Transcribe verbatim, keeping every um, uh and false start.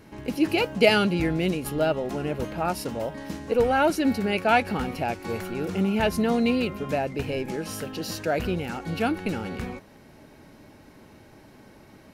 If you get down to your Mini's level whenever possible, it allows him to make eye contact with you, and he has no need for bad behaviors such as striking out and jumping on you.